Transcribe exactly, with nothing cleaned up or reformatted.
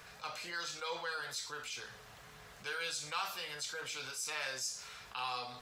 appears nowhere in Scripture. There is nothing in Scripture that says um,